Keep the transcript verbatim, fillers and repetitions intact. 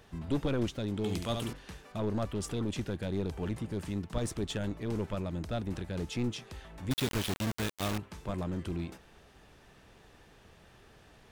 După reușita din două mii patru, a urmat o strălucită carieră politică, fiind paisprezece ani europarlamentar, dintre care cinci vicepreședinte al Parlamentului